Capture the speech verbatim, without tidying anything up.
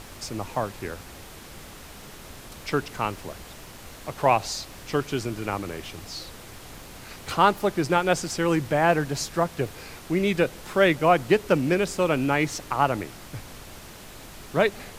It's in the heart here. Church conflict across churches and denominations. Conflict is not necessarily bad or destructive. We need to pray, God, get the Minnesota nice out of me. Right?